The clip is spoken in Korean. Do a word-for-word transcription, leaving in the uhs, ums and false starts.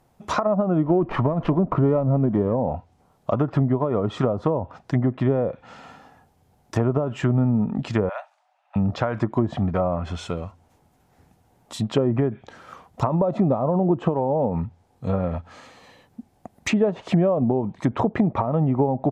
파란 하늘이고 주방 쪽은 그레이한 하늘이에요. 아들 등교가 열 시라서 등교길에 데려다주는 길에 음, 잘 듣고 있습니다 하셨어요. 진짜 이게 반반씩 나누는 것처럼 예. 피자 시키면 뭐 토핑 반은 이거 갖고